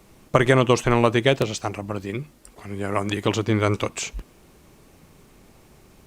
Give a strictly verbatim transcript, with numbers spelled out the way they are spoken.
perquè no tots tenen l'etiqueta, s'estan repartint. Quan hi haurà un dia que els tindran tots.